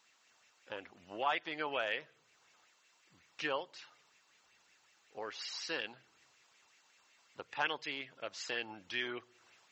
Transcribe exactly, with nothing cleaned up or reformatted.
and wiping away guilt or sin, the penalty of sin due